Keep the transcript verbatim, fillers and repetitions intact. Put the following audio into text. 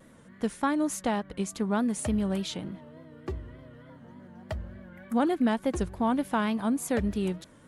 The final step is to run the simulation. One of methods of quantifying uncertainty of